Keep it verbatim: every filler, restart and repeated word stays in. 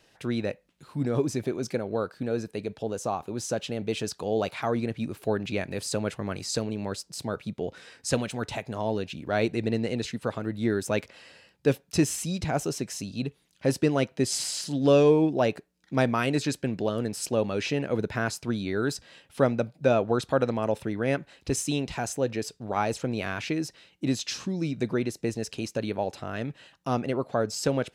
that who knows if it was going to work? Who knows if they could pull this off? It was such an ambitious goal. Like, how are you going to compete with Ford and G M? They have so much more money, so many more smart people, so much more technology, right? They've been in the industry for one hundred years. Like, the to see Tesla succeed has been like this slow, like, my mind has just been blown in slow motion over the past three years from the, the worst part of the Model three ramp to seeing Tesla just rise from the ashes. It is truly the greatest business case study of all time. Um, and it required so much